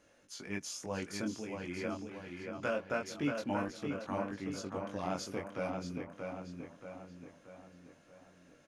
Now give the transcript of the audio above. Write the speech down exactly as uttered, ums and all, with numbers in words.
It's, it's like it's simply like, the, um, like that that speaks that, more that to the properties of the plastic than